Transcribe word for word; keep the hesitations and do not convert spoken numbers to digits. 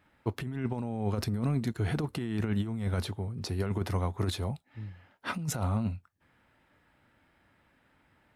또 비밀번호 같은 경우는 이제 그 해독기를 이용해 가지고 이제 열고 들어가고 그러죠. 음. 항상